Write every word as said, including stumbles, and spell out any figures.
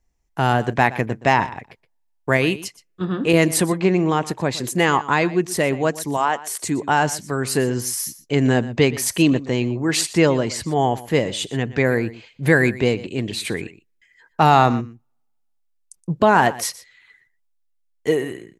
uh, the back of the bag, right? Mm-hmm. And so we're getting lots of questions. Now, I would say what's lots to us versus in the big scheme of thing, we're still a small fish in a very, very big industry. Um, but uh,